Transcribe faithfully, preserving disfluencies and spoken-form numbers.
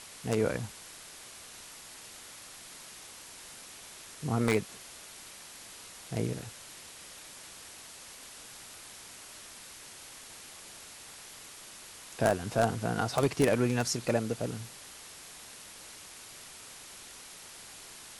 ايوه ايوه، مهم جدا. ايوه ايوه. فعلا فعلا فعلا، اصحابي كتير قالوا لي نفس الكلام ده فعلا.